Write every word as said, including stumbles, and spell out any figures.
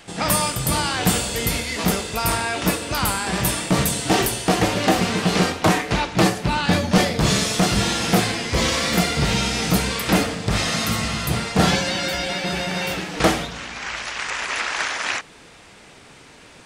Come on, fly with me, we'll fly, we'll fly. Back up, let's fly away.